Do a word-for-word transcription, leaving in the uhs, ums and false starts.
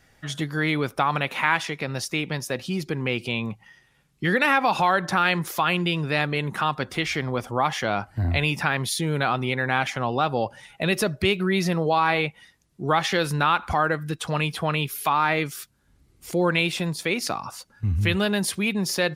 degree with Dominic Hasek and the statements that he's been making, you're going to have a hard time finding them in competition with Russia yeah. anytime soon on the international level. And it's a big reason why Russia is not part of the twenty twenty-five Four Nations face-off. Mm-hmm. Finland and Sweden said